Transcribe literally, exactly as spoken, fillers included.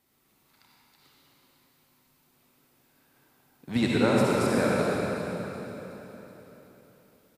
Videre skal jeg